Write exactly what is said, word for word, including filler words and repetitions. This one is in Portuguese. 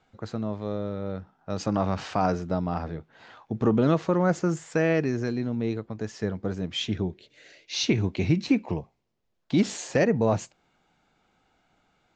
com essa nova, essa nova fase da Marvel. O problema foram essas séries ali no meio que aconteceram, por exemplo, She-Hulk. She-Hulk é ridículo. Que série bosta.